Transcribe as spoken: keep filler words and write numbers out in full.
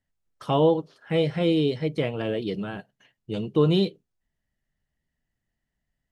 เขาให้ให้ให้แจ้งรายละเอียดมาอย่างตัวนี้